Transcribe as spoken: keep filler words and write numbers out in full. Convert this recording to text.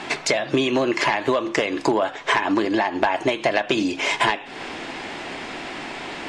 จะมีมูลค่ารวมเกินกว่า ห้าหมื่น ล้านบาทในแต่ละปีหาก